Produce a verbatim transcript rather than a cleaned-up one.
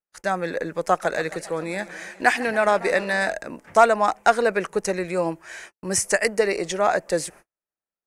استخدام البطاقة الإلكترونية. نحن نرى بأن طالما أغلب الكتل اليوم مستعدة لإجراء التزوير